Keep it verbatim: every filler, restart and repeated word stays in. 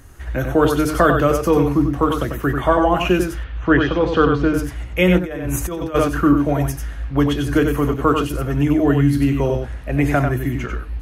And of course, this card does still include perks like free car washes, free shuttle services, and again, still does accrue points, which is good for the purchase of a new or used vehicle anytime in the future.